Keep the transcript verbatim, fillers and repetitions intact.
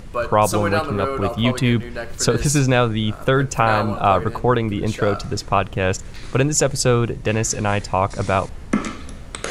but problem waking up with YouTube. So this is now the uh, third time uh, recording the intro shot. to this podcast. But in this episode, Dennis and I talk about